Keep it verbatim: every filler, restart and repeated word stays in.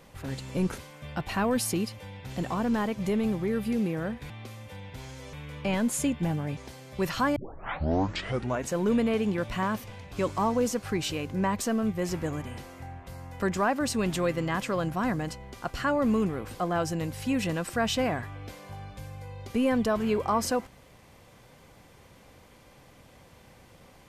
include a power seat, an automatic dimming rear-view mirror, and seat memory. With high headlights illuminating your path, you'll always appreciate maximum visibility. For drivers who enjoy the natural environment, a power moonroof allows an infusion of fresh air. B M W also